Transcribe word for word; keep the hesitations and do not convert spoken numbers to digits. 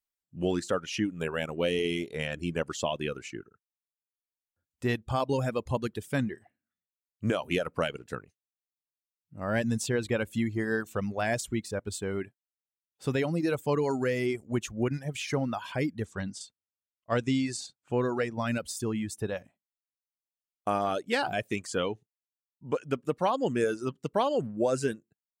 Woolley started shooting, they ran away, and he never saw the other shooter. Did Pablo have a public defender? No, he had a private attorney. All right, and then Sarah's got a few here from last week's episode. So they only did a photo array which wouldn't have shown the height difference. Are these photo array lineups still used today? Uh, yeah, I think so. But the the problem is, the, the problem wasn't